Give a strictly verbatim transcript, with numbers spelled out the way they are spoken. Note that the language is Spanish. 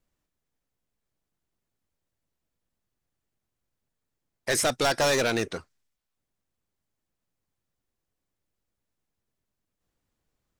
Esa placa de granito.